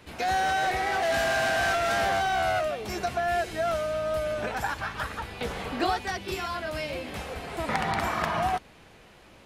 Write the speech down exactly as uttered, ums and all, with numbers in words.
Isabel! Go Turkey all the way!